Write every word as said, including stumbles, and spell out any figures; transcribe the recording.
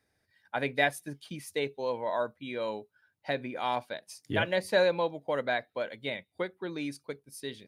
I think that's the key staple of our R P O heavy offense. Yep. Not necessarily a mobile quarterback, but again, quick release, quick decision.